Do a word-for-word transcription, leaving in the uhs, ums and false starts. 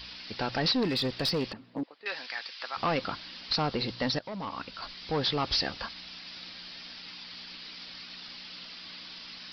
tai syyllisyyttä siitä, onko työhön käytettävä aika, saati sitten se oma aika, pois lapselta.